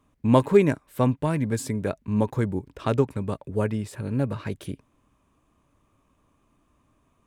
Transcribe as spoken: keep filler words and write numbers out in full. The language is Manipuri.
ꯃꯈꯣꯏꯅ ꯐꯝ ꯄꯥꯏꯔꯤꯕꯁꯤꯡꯗ ꯃꯈꯣꯏꯕꯨ ꯊꯥꯗꯣꯛꯅꯕ ꯋꯥꯔꯤ ꯁꯥꯅꯅꯕ ꯍꯥꯏꯈꯤ꯫